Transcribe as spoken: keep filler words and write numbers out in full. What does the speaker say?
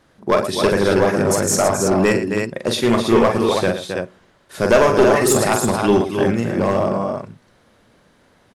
وقت الشاشه كده الواحد مثلا الساعه واحدة بالليل ما يبقاش فيه مخلوق واحد في الشاشه، فده برضه بحسه ساعات مطلوب، فاهمني؟ اللي هو